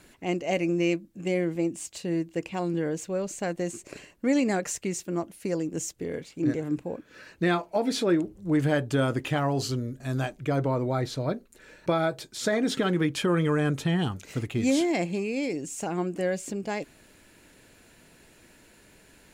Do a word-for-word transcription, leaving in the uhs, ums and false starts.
and adding their, their events to the calendar as well. So there's really no excuse for not feeling the spirit in yeah. Devonport. Now, obviously, we've had uh, the carols and, and that go by the wayside, but Santa's going to be touring around town for the kids. Yeah, he is. Um, there are some dates.